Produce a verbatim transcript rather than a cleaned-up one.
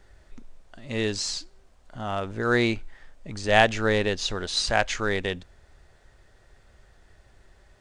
is uh, very exaggerated, sort of saturated